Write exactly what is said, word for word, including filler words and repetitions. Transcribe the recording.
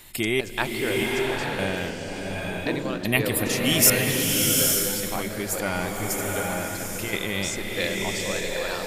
che eh, eh, neanche facilissimo poi questa, questa che è